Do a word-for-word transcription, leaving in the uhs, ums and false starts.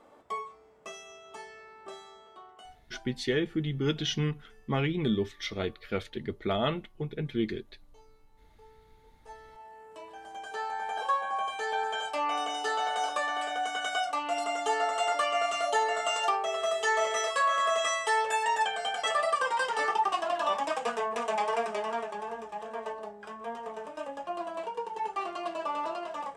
Speziell für die britischen Marineluftstreitkräfte geplant und entwickelt.